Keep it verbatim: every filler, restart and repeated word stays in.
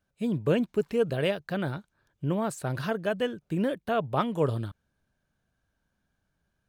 ᱤᱧ ᱵᱟᱹᱧ ᱯᱟᱹᱛᱭᱟᱹᱣ ᱫᱟᱲᱮᱭᱟᱜ ᱠᱟᱱᱟ ᱱᱚᱶᱟ ᱥᱟᱸᱜᱷᱟᱨ ᱜᱟᱫᱮᱞ ᱛᱤᱱᱟᱹᱜ ᱴᱟ ᱵᱟᱝ ᱜᱚᱲᱦᱚᱱᱟ !